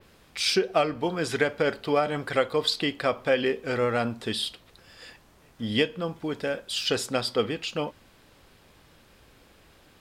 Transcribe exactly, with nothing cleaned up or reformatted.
Trzy albumy z repertuarem krakowskiej kapeli rorantystów. Jedną płytę z szesnastowieczną